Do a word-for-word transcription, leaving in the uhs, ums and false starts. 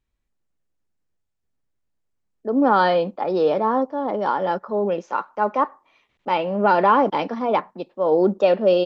Đúng rồi, tại vì ở đó có thể gọi là khu resort cao cấp. Bạn vào đó thì bạn có thể đặt dịch vụ chèo thuyền